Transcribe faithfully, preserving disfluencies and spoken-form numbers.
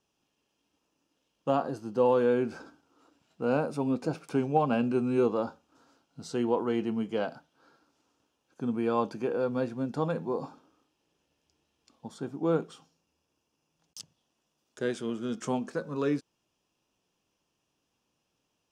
That is the diode there, so I'm going to test between one end and the other and see what reading we get. It's going to be hard to get a measurement on it, but I'll see if it works. Okay, so I was going to try and connect my leads.